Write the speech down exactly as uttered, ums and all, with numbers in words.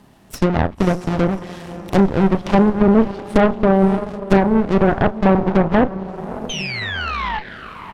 aufgewachsen bin. Und, und ich kann mir nicht vorstellen, wann oder ob man überhaupt